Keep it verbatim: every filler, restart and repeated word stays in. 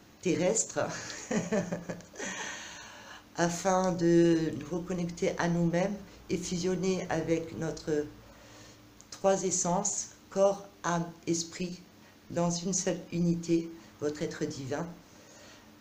terrestre afin de nous reconnecter à nous-mêmes et fusionner avec notre trois essences, corps, âme, esprit, dans une seule unité, votre être divin,